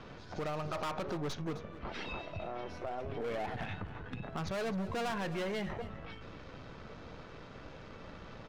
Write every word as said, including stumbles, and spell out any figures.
Kurang lengkap apa tuh gue sebut? Uh, selalu ya. Langsung aja buka lah hadiahnya.